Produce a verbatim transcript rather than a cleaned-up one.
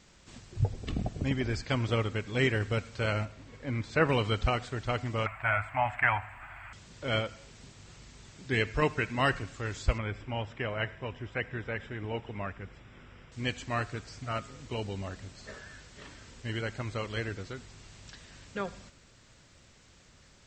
Maybe this comes out a bit later, but uh, in several of the talks we're talking about uh, small-scale, uh, the appropriate market for some of the small-scale agriculture sector is actually local markets, niche markets, not global markets. Maybe that comes out later, does it? No.